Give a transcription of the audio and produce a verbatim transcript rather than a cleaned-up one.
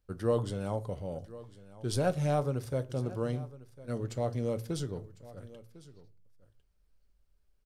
or drugs and alcohol, does that have an effect on the brain? Now we're talking about physical effect.